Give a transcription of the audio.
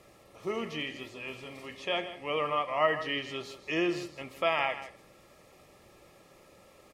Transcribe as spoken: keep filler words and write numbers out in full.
who Jesus is, and we check whether or not our Jesus is, in fact,